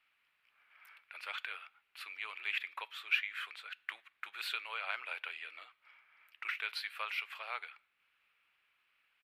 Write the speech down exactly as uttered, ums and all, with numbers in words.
Dann sagt er zu mir und legt den Kopf so schief und sagt, du, du bist der neue Heimleiter hier, ne? Du stellst die falsche Frage.